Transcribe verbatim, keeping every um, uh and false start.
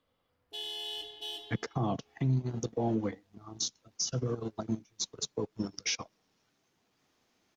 A cart hanging at the doorway announced that several languages were spoken in the shop.